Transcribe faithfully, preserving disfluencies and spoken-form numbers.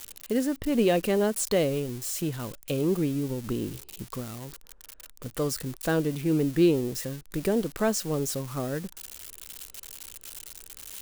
"It is a pity I cannot stay and see how angry you will be," he growled. "But those confounded human beings have begun to press one so hard."